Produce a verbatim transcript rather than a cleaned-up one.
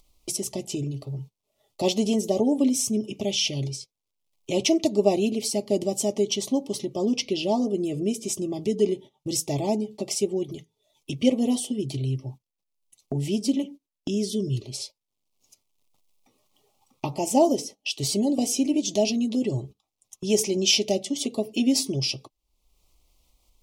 вместе с Котельниковым. Каждый день здоровались с ним и прощались. И о чем-то говорили, всякое двадцатое число после получки жалования вместе с ним обедали в ресторане, как сегодня, и первый раз увидели его. Увидели и изумились. Оказалось, что Семен Васильевич даже не дурен, если не считать усиков и веснушек,